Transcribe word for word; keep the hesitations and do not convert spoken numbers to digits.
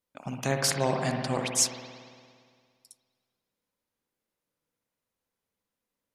on tax law and torts.